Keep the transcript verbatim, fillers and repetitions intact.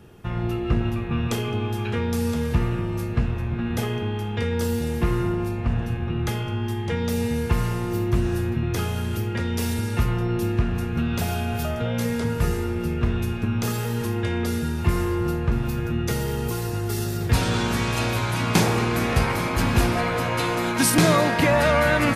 There's no guarantee